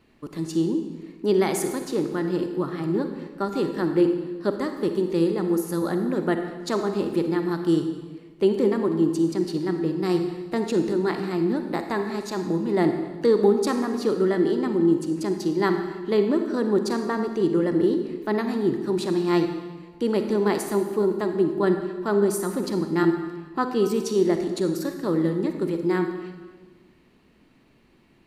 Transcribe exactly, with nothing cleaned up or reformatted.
tháng chín. Nhìn lại sự phát triển quan hệ của hai nước, có thể khẳng định hợp tác về kinh tế là một dấu ấn nổi bật trong quan hệ Việt Nam-Hoa Kỳ. Tính từ năm một nghìn chín trăm chín mươi lăm đến nay, tăng trưởng thương mại hai nước đã tăng hai trăm bốn mươi lần, từ bốn trăm năm mươi triệu đô la Mỹ năm một nghìn chín trăm chín mươi lăm lên mức hơn một trăm ba mươi tỷ đô la Mỹ vào năm hai nghìn không trăm hai mươi hai. Kim ngạch thương mại song phương tăng bình quân khoảng mười sáu phần trăm một năm. Hoa Kỳ duy trì là thị trường xuất khẩu lớn nhất của Việt Nam